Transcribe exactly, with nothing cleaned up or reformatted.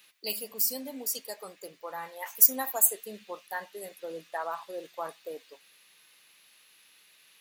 La ejecución de música contemporánea es una faceta importante dentro del trabajo del cuarteto.